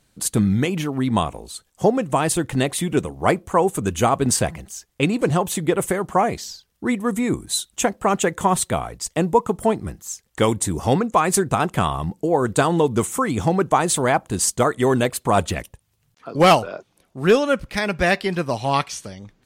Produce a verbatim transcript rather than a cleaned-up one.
to major remodels, HomeAdvisor connects you to the right pro for the job in seconds and even helps you get a fair price. Read reviews, check project cost guides, and book appointments. Go to home advisor dot com or download the free HomeAdvisor app to start your next project. Well, that. reeling it kind of back into the Hawks thing,